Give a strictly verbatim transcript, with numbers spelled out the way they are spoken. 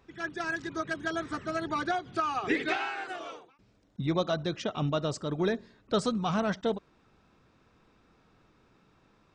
पिकांच्या आरोग्य धोक्यात घालून सत्ताधारी भाजपचा युवक अध्यक्ष अंबादास करगुळे तसंच महाराष्ट्र